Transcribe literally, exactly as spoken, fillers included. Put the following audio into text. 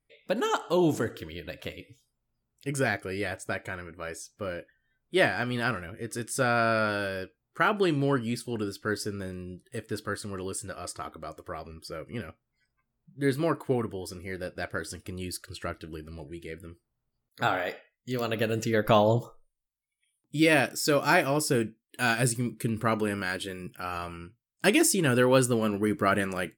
but not over communicate. Exactly. Yeah, it's that kind of advice. But yeah, I mean, I don't know. It's it's uh probably more useful to this person than if this person were to listen to us talk about the problem. So, you know, there's more quotables in here that that person can use constructively than what we gave them. All right. You want to get into your column? Yeah. So I also, uh, as you can, can probably imagine, um, I guess, you know, there was the one where we brought in like